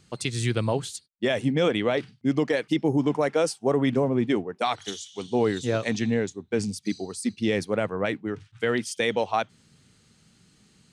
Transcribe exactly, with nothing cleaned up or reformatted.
What teaches you the most? Yeah, humility, right? You look at people who look like us. What do we normally do? We're doctors, we're lawyers, yep. we're engineers, we're business people, we're C P As, whatever, right? We're very stable, hot.